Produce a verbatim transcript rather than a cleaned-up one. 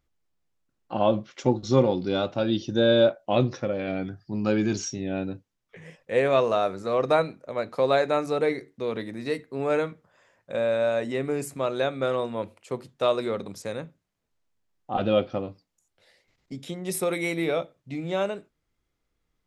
Abi çok zor oldu ya. Tabii ki de Ankara yani. Bunu da bilirsin yani. Eyvallah abi. Zordan ama kolaydan zora doğru gidecek. Umarım e, yemi ısmarlayan ben olmam. Çok iddialı gördüm seni. Hadi bakalım. İkinci soru geliyor. Dünyanın